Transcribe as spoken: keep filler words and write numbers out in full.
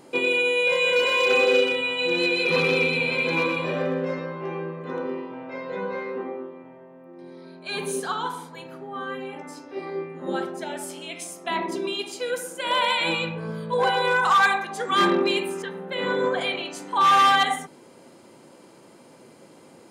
It's awfully quiet. What does he expect me to say? Where are the drum beats to fill in each pause?